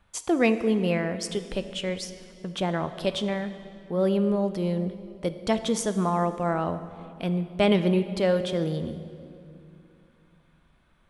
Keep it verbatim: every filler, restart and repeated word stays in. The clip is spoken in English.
Next to the wrinkly mirror stood pictures of General Kitchener, William Muldoon, the Duchess of Marlborough, and Benvenuto Cellini.